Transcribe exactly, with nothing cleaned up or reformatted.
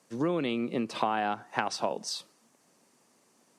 ruining entire households.